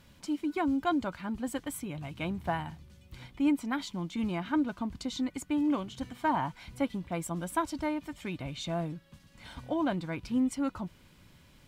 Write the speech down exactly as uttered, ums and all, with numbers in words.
Tea for young gun dog handlers at the C L A Game Fair. The International Junior Handler Competition is being launched at the fair, taking place on the Saturday of the three-day show. All under eighteens who are comp